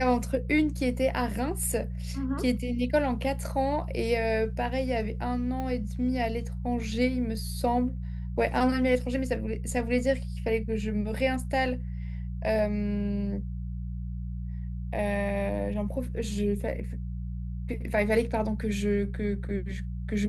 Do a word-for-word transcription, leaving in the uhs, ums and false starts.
Entre une qui était à Reims, Mmh qui mh. était une école en quatre ans et heu, pareil, il y avait un an et demi à l'étranger, il me semble. Ouais, un an et demi à l'étranger, mais ça voulait ça voulait dire qu'il fallait que je me réinstalle, hem heu, j'en prof je fa f enfin, il fallait que pardon, que je que que j que je